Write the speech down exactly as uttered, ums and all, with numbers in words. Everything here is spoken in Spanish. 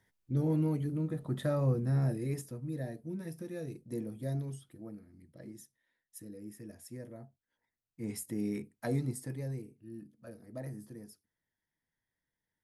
No, no, yo nunca he escuchado nada de esto. Mira, una historia de, de los llanos, que bueno, en mi país se le dice la sierra. Este, hay una historia de, l- bueno, hay varias historias.